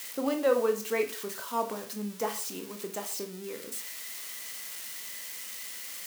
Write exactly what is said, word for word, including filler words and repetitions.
The window was draped with cobwebs and dusty with the dust of years.